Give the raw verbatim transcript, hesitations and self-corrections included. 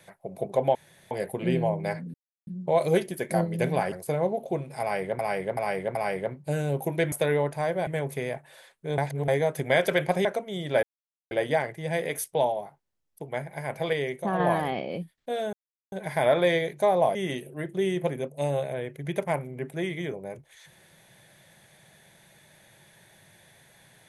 ผมผมก็มองอย่างคุณอืลี่มองนะมเพราะว่าเฮ้ยกิจกรรมมีตั้งหลายอย่างแสดงว่าพวกคุณอะไรก็อะไรก็อะไรก็อะไรก็เออคุณเป็นสเตอริโอไทป์แบบไม่โอเคอ่ะเออนะรู้ไหมก็ถึงแม้จะเป็นพัทยาก็มีหลายหลายอย่างที่ให้ explore อะถูกไหมอาหารทะเลก็ใช่อร่อยเอออาหารทะเลก็อร่อยที่ริปลีย์ผลิตเออไอพิพิธภัณฑ์ริปลีย์ก็อยู่ตรงนั้น